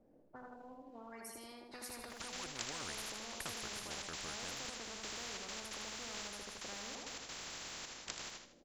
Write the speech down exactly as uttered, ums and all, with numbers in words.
Ay, sí, yo siento que I wouldn't worry. es como siempre Comfort me and pasa Walter que de pronto te digo, no es como que uno no se extraña,